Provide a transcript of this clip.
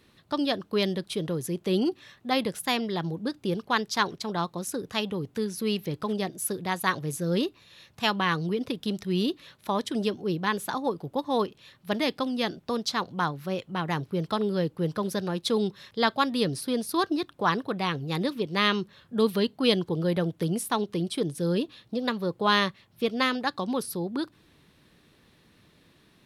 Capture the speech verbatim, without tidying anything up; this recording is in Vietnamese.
Công nhận quyền được chuyển đổi giới tính, đây được xem là một bước tiến quan trọng, trong đó có sự thay đổi tư duy về công nhận sự đa dạng về giới. Theo bà Nguyễn Thị Kim Thúy, Phó Chủ nhiệm Ủy ban Xã hội của Quốc hội, vấn đề công nhận, tôn trọng, bảo vệ, bảo đảm quyền con người, quyền công dân nói chung là quan điểm xuyên suốt nhất quán của Đảng, Nhà nước Việt Nam. Đối với quyền của người đồng tính, song tính, chuyển giới, những năm vừa qua, Việt Nam đã có một số bước